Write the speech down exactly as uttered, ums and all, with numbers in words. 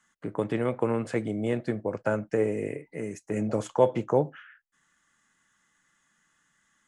que continúen con un seguimiento importante este, endoscópico.